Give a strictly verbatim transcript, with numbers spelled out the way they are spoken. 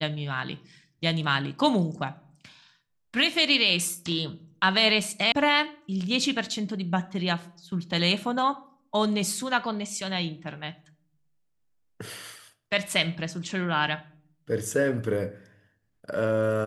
Gli animali, gli animali. Comunque, preferiresti avere sempre il dieci per cento di batteria sul telefono o nessuna connessione a internet? Per sempre sul cellulare. Per sempre. Eh,